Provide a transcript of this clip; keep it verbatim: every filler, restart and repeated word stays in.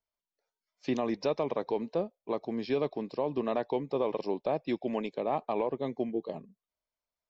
Finalitzat el recompte, la Comissió de Control donarà compte del resultat i ho comunicarà a l'òrgan convocant.